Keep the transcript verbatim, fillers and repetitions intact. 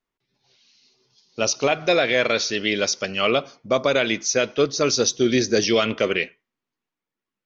L'esclat de la Guerra Civil espanyola va paralitzar tots els estudis de Joan Cabrer.